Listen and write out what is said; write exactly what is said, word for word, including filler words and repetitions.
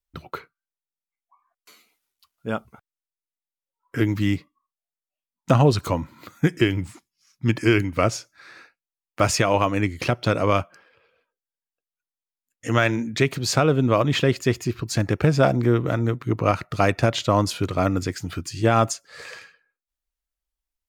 Druck. Ja. Irgendwie nach Hause kommen. Irgend, mit irgendwas. Was ja auch am Ende geklappt hat, aber ich meine, Jacob Sullivan war auch nicht schlecht, sechzig Prozent der Pässe ange, angebracht, drei Touchdowns für dreihundertsechsundvierzig Yards.